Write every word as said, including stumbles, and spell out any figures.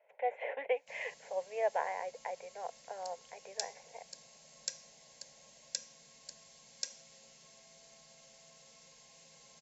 specific for me, but I, I, I did not um I did not accept.